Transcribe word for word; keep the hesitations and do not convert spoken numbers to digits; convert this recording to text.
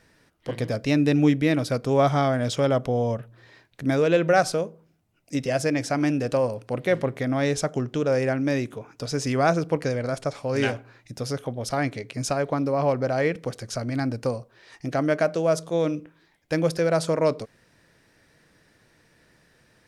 Porque uh-huh. te atienden muy bien. O sea, tú vas a Venezuela por... me duele el brazo y te hacen examen de todo. ¿Por qué? Porque no hay esa cultura de ir al médico. Entonces, si vas es porque de verdad estás jodido. No. Entonces, como saben que quién sabe cuándo vas a volver a ir, pues te examinan de todo. En cambio, acá tú vas con... tengo este brazo roto.